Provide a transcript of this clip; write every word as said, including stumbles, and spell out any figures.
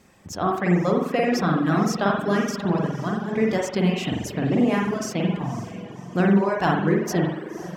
It's offering low fares on non-stop flights to more than one hundred destinations from Minneapolis, Saint Paul. Learn more about routes and